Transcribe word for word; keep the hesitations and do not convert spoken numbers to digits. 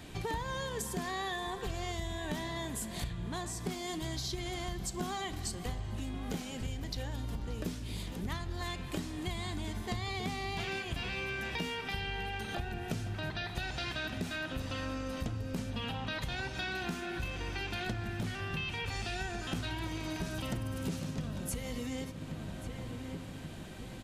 Perseverance must finish its work so that you may be mature and complete, not lacking anything. Consider it.